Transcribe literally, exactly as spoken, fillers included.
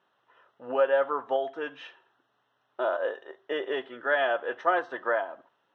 whatever voltage uh, it, it can grab, it tries to grab.